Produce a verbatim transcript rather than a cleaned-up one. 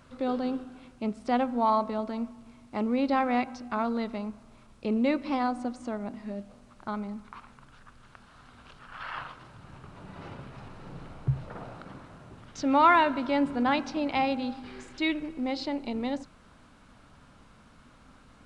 building instead of wall building, and redirect our living in new paths of servanthood. Amen. Tomorrow begins the nineteen eighty Student Mission in Minnesota.